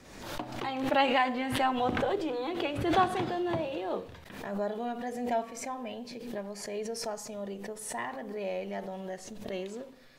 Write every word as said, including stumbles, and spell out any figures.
A empregadinha se arrumou todinha. O que, que você tá sentando aí, ô? Agora eu vou me apresentar oficialmente aqui pra vocês. Eu sou a senhorita Sara Adriele, a dona dessa empresa.